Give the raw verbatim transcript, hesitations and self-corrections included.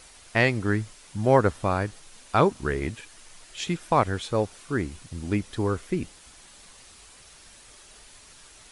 Angry, mortified, outraged, she fought herself free and leaped to her feet.